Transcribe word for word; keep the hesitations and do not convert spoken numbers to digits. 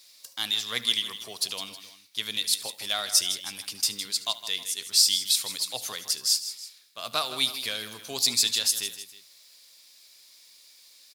and is regularly reported on given its popularity and the continuous updates it receives from its operators. But about a week ago, reporting suggested